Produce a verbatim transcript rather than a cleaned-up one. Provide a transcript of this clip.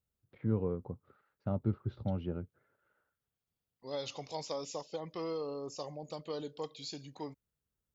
pur, euh, quoi. C'est un peu frustrant, je dirais. Ouais, je comprends, ça, ça fait un peu, euh, ça remonte un peu à l'époque, tu sais, du Covid.